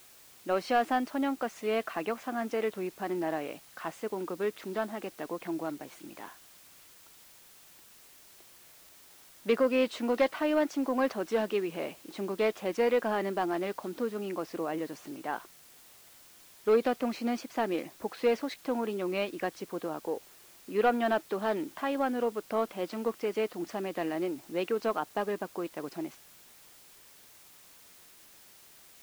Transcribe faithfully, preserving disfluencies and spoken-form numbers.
러시아산 천연가스의 가격 상한제를 도입하는 나라에 가스 공급을 중단하겠다고 경고한 바 있습니다. 미국이 중국의 타이완 침공을 저지하기 위해 중국에 제재를 가하는 방안을 검토 중인 것으로 알려졌습니다. 로이터 통신은 십삼 일 복수의 소식통을 인용해 이같이 보도하고 유럽연합 또한 타이완으로부터 대중국 제재에 동참해달라는 외교적 압박을 받고 있다고 전했습니다.